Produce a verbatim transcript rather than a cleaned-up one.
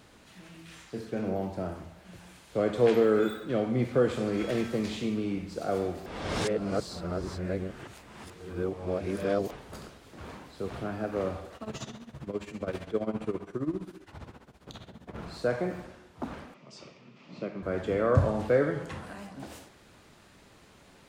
It's been a long time. So I told her, you know, me personally, anything she needs, I will. So can I have a motion, motion by Dawn to approve? Second? Second by J R. All in favor?